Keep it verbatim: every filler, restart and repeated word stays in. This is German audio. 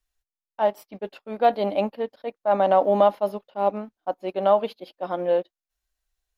Als die Betrüger den Enkeltrick bei meiner Oma versucht haben, hat sie genau richtig gehandelt.